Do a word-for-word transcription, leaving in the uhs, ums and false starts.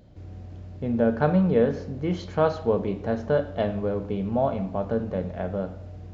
In the coming years this trust will be tested and will be more important than ever